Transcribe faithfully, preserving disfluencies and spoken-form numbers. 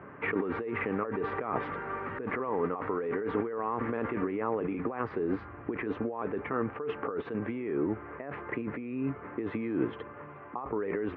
visualization are discussed. The drone operators wear augmented reality glasses, which is why the term first-person view, F P V, is used. Operators